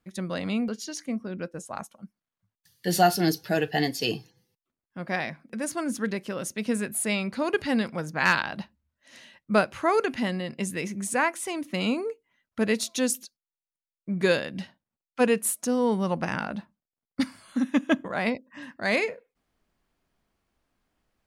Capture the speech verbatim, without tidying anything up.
victim blaming. Let's just conclude with this last one. This last one is codependency. Okay. This one is ridiculous because it's saying codependent was bad, but prodependent is the exact same thing, but it's just good, but it's still a little bad. Right? Right?